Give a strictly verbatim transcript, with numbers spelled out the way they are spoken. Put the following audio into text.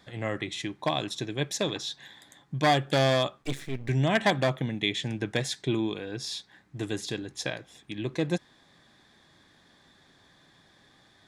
in order to issue calls to the web service. But uh, if you do not have documentation, the best clue is the WSDL itself. You look at the